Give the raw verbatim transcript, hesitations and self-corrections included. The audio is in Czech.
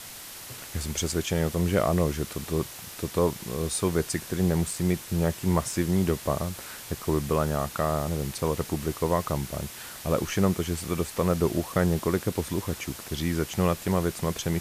Já jsem přesvědčený o tom, že ano, že toto, toto jsou věci, které nemusí mít nějaký masivní dopad, jako by byla nějaká, nevím, celorepubliková kampaň, ale už jenom to, že se to dostane do ucha několika posluchačů, kteří začnou nad těma věcma přemýšlet